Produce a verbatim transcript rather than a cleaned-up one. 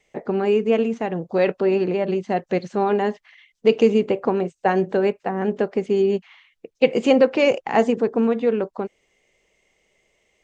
como de idealizar un cuerpo, de idealizar personas, de que si te comes tanto de tanto, que si, que siento que así fue como yo lo